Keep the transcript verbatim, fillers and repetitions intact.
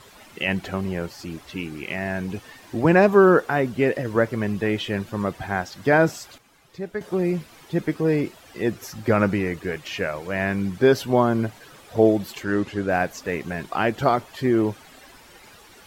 Antonio C T. And whenever I get a recommendation from a past guest, typically, typically it's gonna be a good show. And this one holds true to that statement. I talked to